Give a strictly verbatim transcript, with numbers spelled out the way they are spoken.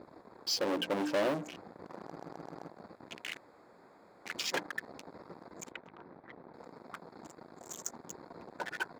seven twenty-five.